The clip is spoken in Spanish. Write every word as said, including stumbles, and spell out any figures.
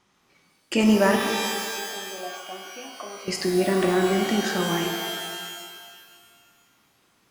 Ken y Bart recorren la estancia como si estuvieran realmente en Hawái.